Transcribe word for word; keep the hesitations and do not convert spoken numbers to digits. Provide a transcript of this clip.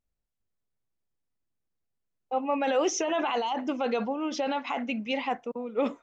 هما ما لقوش شنب على قده فجابوا له شنب حد كبير حطوله.